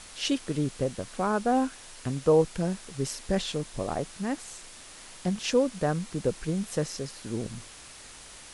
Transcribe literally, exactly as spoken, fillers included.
She greeted the father and daughter with special politeness and showed them to the princess's room.